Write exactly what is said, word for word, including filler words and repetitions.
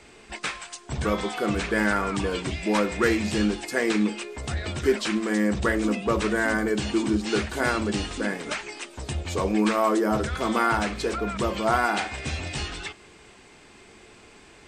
Brother coming down there, your boy Ray's Entertainment. Picture man bringing a brother down there to do this little comedy thing. So I want all y'all to come out and check a brother out.